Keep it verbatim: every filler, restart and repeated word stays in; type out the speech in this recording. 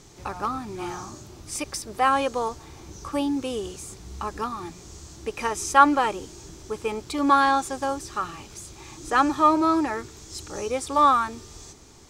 are gone now. Six valuable queen bees are gone because somebody within two miles of those hives, some homeowner, sprayed his lawn